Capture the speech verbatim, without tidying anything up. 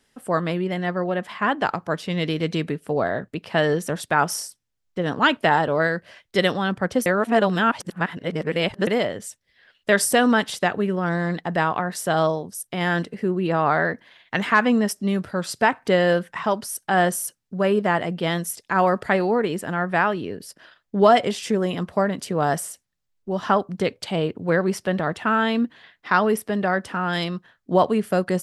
before, maybe they never would have had the opportunity to do before because their spouse didn't like that or didn't want to participate. It is. There's so much that we learn about ourselves and who we are, and having this new perspective helps us weigh that against our priorities and our values. What is truly important to us will help dictate where we spend our time, how we spend our time, what we focus